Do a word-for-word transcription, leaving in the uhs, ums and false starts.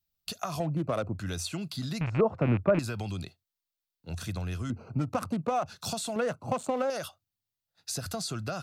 harangués par la population qui l'exhorte à ne pas les abandonner. On crie dans les rues « Ne partez pas, crosse en l'air, crosse en l'air !» Certains soldats